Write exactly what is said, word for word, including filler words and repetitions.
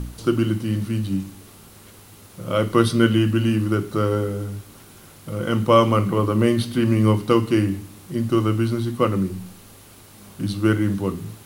stability in Fiji. I personally believe that uh, uh, empowerment or the mainstreaming of Tauke into the business economy is very important.